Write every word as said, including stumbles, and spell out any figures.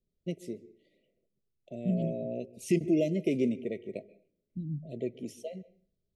sih. Uh, hmm. Simpulannya kayak gini kira-kira. Hmm. Ada kisah